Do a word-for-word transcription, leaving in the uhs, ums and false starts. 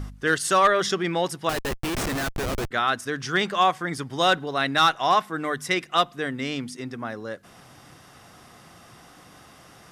Their sorrow shall be multiplied that hasten after other gods. Their drink offerings of blood will I not offer, nor take up their names into my lip.